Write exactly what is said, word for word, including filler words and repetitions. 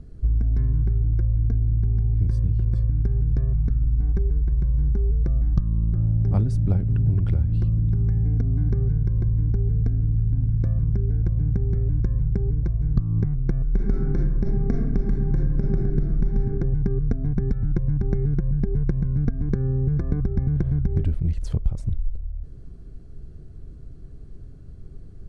ins Nichts. Alles bleibt ungleich. Wir dürfen nichts verpassen.